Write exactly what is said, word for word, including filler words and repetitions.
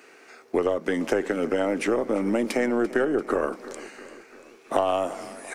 without being taken advantage of, and maintain and repair your car. Uh,